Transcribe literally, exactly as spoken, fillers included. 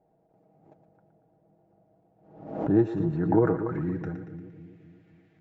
Песни Егора Крида.